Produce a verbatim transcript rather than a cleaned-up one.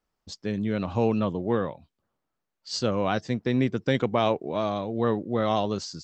then you're in a whole nother world. So I think they need to think about uh, where where all this is